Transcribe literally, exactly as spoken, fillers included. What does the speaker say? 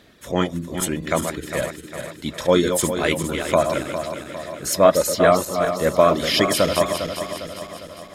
Freunden zu den Kampfgefährten, die Treue zum eigenen Vaterland. Es war das Jahr der wahrlich schicksalhaften